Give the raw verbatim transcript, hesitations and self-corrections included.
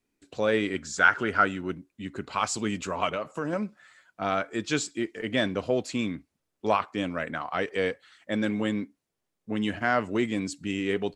play exactly how you would you could possibly draw it up for him. Uh, it just it, again the whole team locked in right now. I it, and then when when you have Wiggins be able